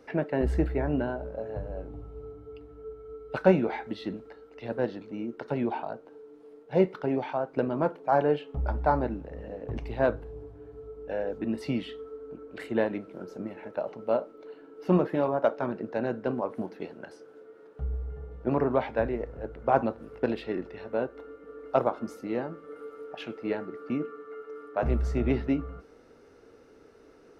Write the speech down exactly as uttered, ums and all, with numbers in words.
احنا كان يصير في عندنا تقيح بالجلد، التهابات جلدية، تقيحات. هاي التقيحات لما ما بتتعالج عم تعمل التهاب بالنسيج الخلالي مثل ما نسميها احنا كأطباء، ثم فيما بعد عم تعمل انتانات دم وعم تموت فيها الناس. بمر الواحد عليه بعد ما تبلش هاي الالتهابات أربع خمس أيام، عشرة أيام بالكثير، بعدين بصير يهدي،